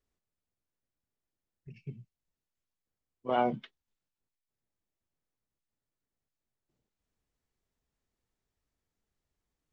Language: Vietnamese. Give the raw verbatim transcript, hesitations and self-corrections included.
Vâng.